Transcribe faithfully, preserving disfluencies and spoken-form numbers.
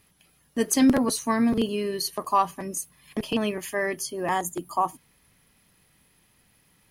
The timber was formerly used for coffins and occasionally referred to as the coffin.